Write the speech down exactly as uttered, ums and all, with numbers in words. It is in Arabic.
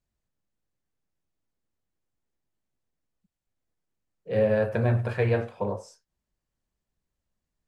آه، تمام، تخيلت خلاص.